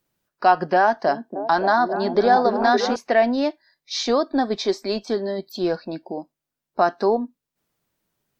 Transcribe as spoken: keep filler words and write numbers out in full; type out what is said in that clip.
Когда-то она внедряла в нашей стране счетно-вычислительную технику. Потом